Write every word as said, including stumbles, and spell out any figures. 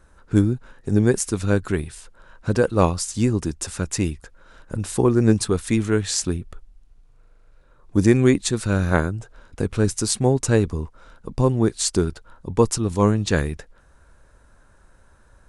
who, in the midst of her grief, had at last yielded to fatigue and fallen into a feverish sleep. Within reach of her hand they placed a small table, upon which stood a bottle of orangeade.